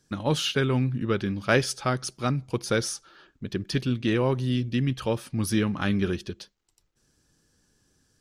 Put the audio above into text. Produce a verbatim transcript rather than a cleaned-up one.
eine Ausstellung über den Reichstagsbrandprozess mit dem Titel Georgi Dimitroff Museum eingerichtet.